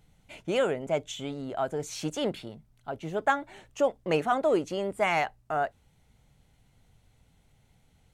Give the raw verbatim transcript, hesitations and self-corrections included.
也有人在质疑啊，这个习近平啊，就是说当中美方都已经在呃。